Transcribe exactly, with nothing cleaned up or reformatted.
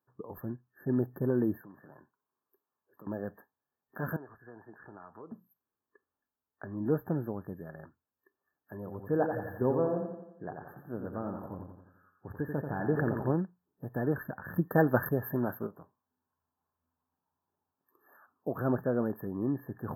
באופן שמקל על היישום שלהם. זאת אומרת, ככה אני חושב שאנשים צריכים לעבוד. אני לא סתם זורק את זה עליהם. אני רוצה לעזור לעשות את הדבר הנכון. רוצה שהתהליך הנכון זה התהליך שהכי קל והכי ישים לעשות אותו. אורחי המחקר גם מציינים שככל